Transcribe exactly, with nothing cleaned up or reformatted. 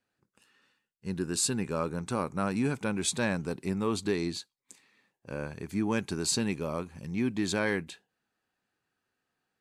into the synagogue and taught. Now, you have to understand that in those days, uh, if you went to the synagogue and you desired